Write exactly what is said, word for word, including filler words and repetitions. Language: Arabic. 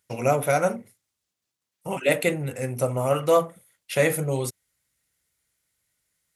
شغلها فعلا. ولكن انت النهارده شايف انه